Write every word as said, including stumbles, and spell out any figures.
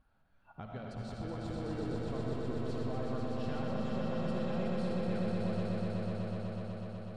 I've got some sports for you. We'll talk a little bit of Survivor Challenge on Wednesday night.